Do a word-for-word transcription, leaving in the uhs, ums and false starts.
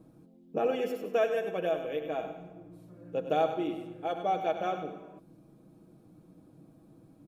Lalu Yesus bertanya kepada mereka, "Tetapi apa katamu?"